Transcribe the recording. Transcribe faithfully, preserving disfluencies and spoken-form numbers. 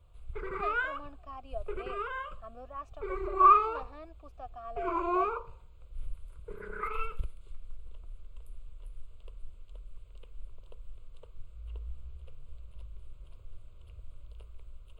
आक्रमणकारीहरूले हाम्रो राष्ट्रको महान पुस्तकालयहरूलाई